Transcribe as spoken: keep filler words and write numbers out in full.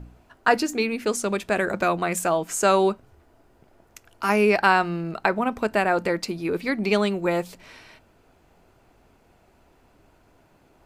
I just made me feel so much better about myself. So I um I want to put that out there to you. If you're dealing with